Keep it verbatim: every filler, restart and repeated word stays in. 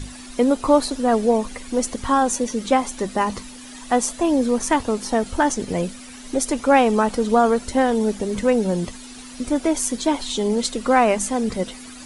In the course of their walk, Mister Palliser suggested that, as things were settled so pleasantly, Mister Grey might as well return with them to England, and to this suggestion Mister Grey assented.